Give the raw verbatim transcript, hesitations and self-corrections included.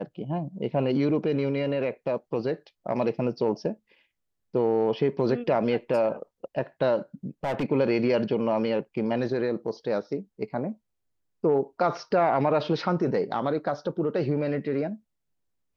আর কি। হ্যাঁ, এখানে ইউরোপিয়ান ইউনিয়নের একটা প্রজেক্ট আমার এখানে চলছে। তো সেই হুম। প্রজেক্টে আমি একটা আচ্ছা। একটা পার্টিকুলার এরিয়ার জন্য আমি আর কি ম্যানেজারিয়াল পোস্টে আছি এখানে। তো কাজটা আমার আসলে শান্তি দেয়, আমার এই কাজটা পুরোটাই হিউম্যানিটেরিয়ান।